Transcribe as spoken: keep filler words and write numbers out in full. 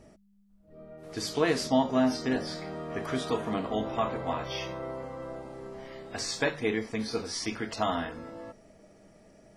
Display a small glass disc, the crystal from an old pocket watch. A spectator thinks of a secret time.